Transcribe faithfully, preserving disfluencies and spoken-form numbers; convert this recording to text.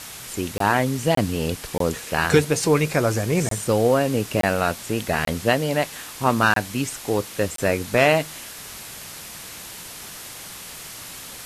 cigány zenét hozzá. Közben szólni kell a zenének? Szólni kell a cigány zenének. Ha már diszkót teszek be,